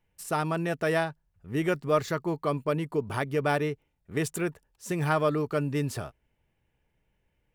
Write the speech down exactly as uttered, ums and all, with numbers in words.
सामान्यतया विगत वर्षको कम्पनीको भाग्यबारे विस्तृत सिंहावलोकन दिन्छ।